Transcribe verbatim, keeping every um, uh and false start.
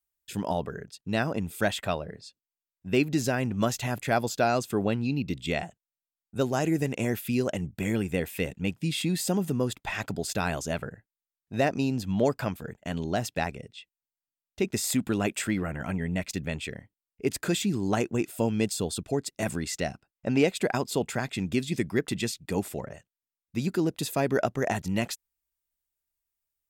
from Allbirds, now in fresh colors. They've designed must-have travel styles for when you need to jet. The lighter-than-air feel and barely-there fit make these shoes some of the most packable styles ever. That means more comfort and less baggage. Take the super light Tree Runner on your next adventure. Its cushy, lightweight foam midsole supports every step, and the extra outsole traction gives you the grip to just go for it. The eucalyptus fiber upper adds next